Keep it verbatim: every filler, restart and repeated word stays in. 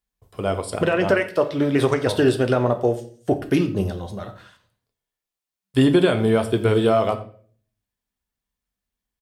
på lärosäten. Men det hade inte räckt att liksom skicka styrelsemedlemmarna på fortbildning eller något sånt där? Vi bedömer ju att vi behöver göra